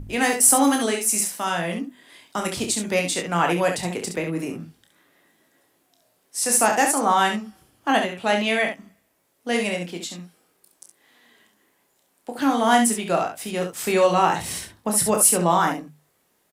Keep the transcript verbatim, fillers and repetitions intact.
You know, Solomon leaves his phone on the kitchen bench at night. He won't take it to bed with him. It's just like, that's a line. I don't need to play near it. Leaving it in the kitchen. What kind of lines have you got for your for your life? What's what's your line?